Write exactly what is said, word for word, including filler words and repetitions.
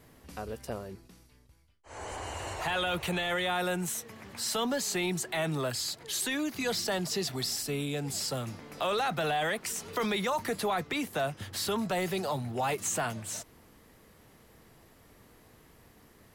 at a time. Hello, Canary Islands. Summer seems endless. Soothe your senses with sea and sun. Hola, Balearics. From Mallorca to Ibiza, sunbathing on white sands.